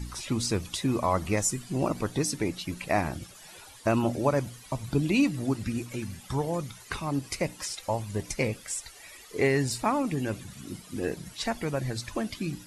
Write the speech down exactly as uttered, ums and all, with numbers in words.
exclusive to our guests. If you want to participate, you can. Um, what I, I believe would be a broad context of the text is found in a, a chapter that has twenty